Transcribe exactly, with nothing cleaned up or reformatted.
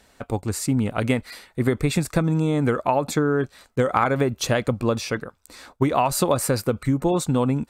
hypoglycemia. Again, if your patient's coming in, they're altered, they're out of it, check a blood sugar. We also assess the pupils, noting